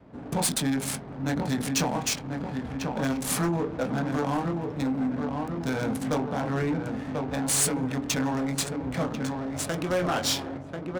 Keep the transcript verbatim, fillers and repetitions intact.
positive, negative charge, and through a membrane in the flow battery, and so you generate current. Thank you very much. Thank you very